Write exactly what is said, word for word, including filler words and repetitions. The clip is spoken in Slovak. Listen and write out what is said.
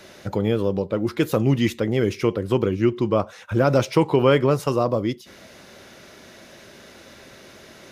nakoniec, lebo tak už keď sa nudíš, tak nevieš čo, tak zoberieš YouTube a hľadaš čokoľvek, len sa zabaviť.